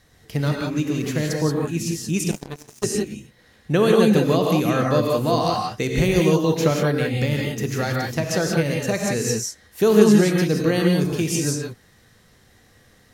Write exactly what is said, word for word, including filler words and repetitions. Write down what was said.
cannot be legally transported east, east of Mississippi. Knowing that the wealthy are above the law, they pay a local trucker named Bandit to drive to Texarkana, Texas, fill his rig to the brim with cases of